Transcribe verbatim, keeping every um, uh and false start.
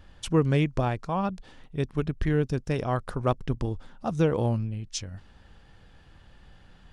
were made by God, it would appear that they are corruptible of their own nature.